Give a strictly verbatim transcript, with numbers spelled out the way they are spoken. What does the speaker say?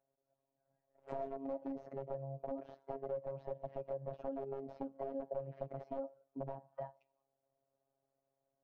Inscrita en un curs té dret a un certificat d'assoliment si obté la qualificació d'apte.